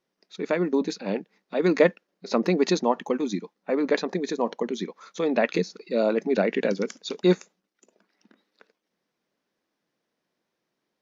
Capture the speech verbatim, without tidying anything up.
So if I will do this AND, I will get something which is not equal to zero. I will get something which is not equal to zero. So in that case, uh, let me write it as well. So if